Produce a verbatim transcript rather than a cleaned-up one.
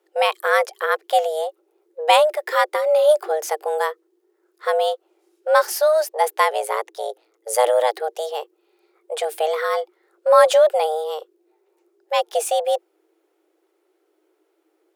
میں آج آپ کے لیے بینک کھاتہ نہیں کھول سکوں گا۔ ہمیں مخصوص دستاویزات کی ضرورت ہوتی ہے جو فی الحال موجود نہیں ہیں۔ میں کسی بھی